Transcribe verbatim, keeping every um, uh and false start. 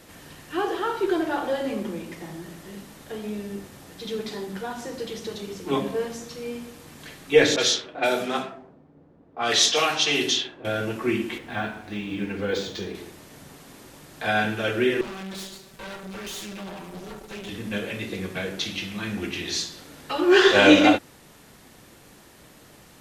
How, how have you gone about learning Greek then? Are you, did you attend classes? Did you study at well, university? Yes, um, I started um, Greek at the university, and I realised um, very soon on that they didn't know anything about teaching languages. Oh, right. Um,